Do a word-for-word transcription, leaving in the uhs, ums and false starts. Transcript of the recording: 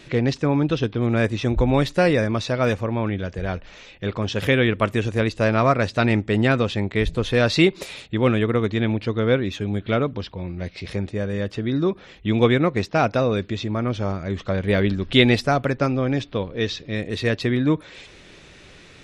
que en este momento se tome una decisión como esta y además se haga de forma unilateral. El consejero y el Partido Socialista de Navarra están empeñados en que esto sea así y bueno, yo creo que tiene mucho que ver, y soy muy claro, pues con la exigencia de H. Bildu y un gobierno que está atado de pies y manos a, a Euskal Herria Bildu. Quien está apretando en esto es eh, ese H. Bildu.